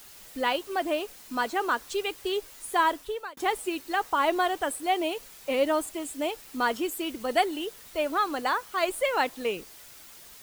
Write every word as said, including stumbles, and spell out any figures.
फ्लाईटमध्ये माझ्या मागची व्यक्ती सारखी माझ्या सीटला पाय मारत असल्याने एअर होस्टेसने माझी सीट बदलली तेव्हा मला हायसे वाटले.